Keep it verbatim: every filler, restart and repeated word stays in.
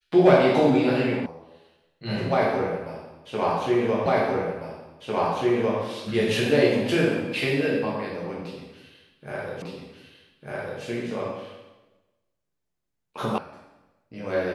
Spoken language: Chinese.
不管你公民还是女王，是外国人的，是吧？所以说外国人的，是吧？所以说也存在一种这种签证方面的问题，呃，呃，所以说很麻烦，因为